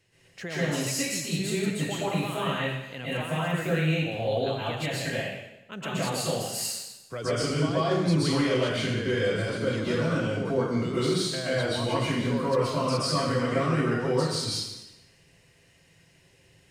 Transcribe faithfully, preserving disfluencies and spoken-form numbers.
trailing sixty-two to twenty-five in a five thirty-eight poll out yesterday. I'm John Stolz. President Biden's re-election bid has been given an important boost, as Washington correspondent Sandra Magani reports.